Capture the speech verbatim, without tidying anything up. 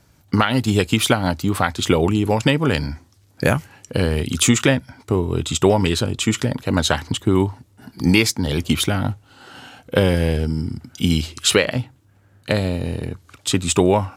Mange af de her giftslanger, de er jo faktisk lovlige i vores nabolande. Ja. Øh, I Tyskland, på de store messer i Tyskland, kan man sagtens købe næsten alle giftslanger. Øh, I Sverige, øh, til de store